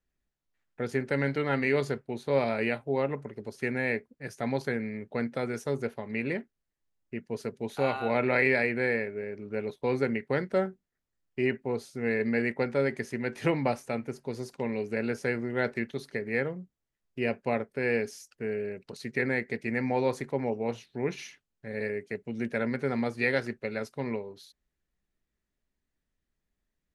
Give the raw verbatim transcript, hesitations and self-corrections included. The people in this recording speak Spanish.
Recientemente un amigo se puso ahí a jugarlo porque pues tiene, estamos en cuentas de esas de familia y pues se puso a Ah, jugarlo ahí, ahí de, de, de los juegos de mi cuenta y pues eh, me di cuenta de que sí metieron bastantes cosas con los D L C gratuitos que dieron y aparte este pues sí tiene que tiene modo así como Boss Rush eh, que pues literalmente nada más llegas y peleas con los